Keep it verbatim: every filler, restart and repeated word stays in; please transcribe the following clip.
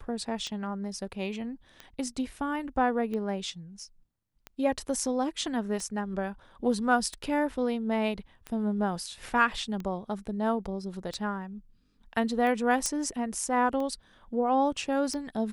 procession on this occasion is defined by regulations. Yet the selection of this number was most carefully made from the most fashionable of the nobles of the time, and their dresses and saddles were all chosen of